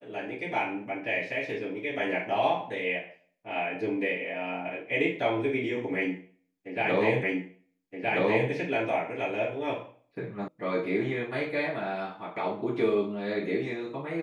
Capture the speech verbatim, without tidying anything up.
là những cái bạn bạn trẻ sẽ sử dụng những cái bài nhạc đó để à, dùng để à, edit trong cái video của mình, thành ra anh thấy Đúng, mình thành ra anh thấy đúng. cái sức lan tỏa rất là lớn, đúng không? Rồi kiểu như mấy cái mà hoạt động của trường, kiểu như có mấy